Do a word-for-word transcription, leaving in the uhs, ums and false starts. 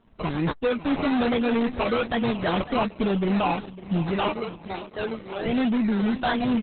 transportation ಬೆಲೆಗಳು ಪದೇ ಪದೇ ಜಾಸ್ತಿ ಆಗ್ತಿರೋದ್ರಿಂದ ನಿಜವಾಗ್ಲೂ ರೈತರು ಏನು ದುಡ್ಡು ಉಳಿತಾಯ